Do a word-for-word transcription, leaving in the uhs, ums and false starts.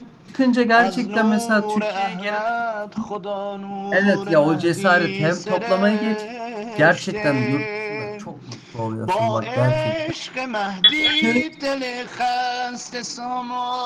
çıkınca از gerçekten mesela نور Türkiye'ye geri احد خدا evet نور ya o cesaret hem نفیس toplamayı geç gerçekten yurt dışında رشته çok mutlu oluyorsun با bak gerçekten. عشق مهدی دل خسته سامان